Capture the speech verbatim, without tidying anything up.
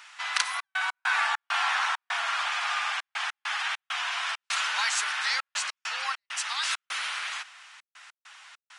Right, so there's the horn time.